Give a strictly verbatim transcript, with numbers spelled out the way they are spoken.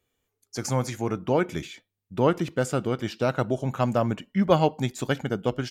sechsundneunzig wurde deutlich, deutlich besser, deutlich stärker. Bochum kam damit überhaupt nicht zurecht mit der Doppelspitze.